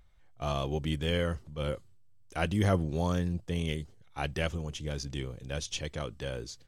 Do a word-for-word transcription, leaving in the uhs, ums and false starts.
uh, will be there. But I do have one thing I definitely want you guys to do, and that's check out Dez.